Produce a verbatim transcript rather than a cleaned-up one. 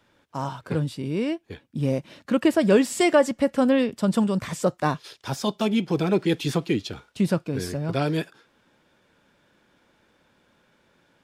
아, 그런 식. 예. 예. 그렇게 해서 열세 가지 패턴을 전청조는 다 썼다. 다 썼다기보다는 그게 뒤섞여 있죠. 뒤섞여 있어요. 네. 그다음에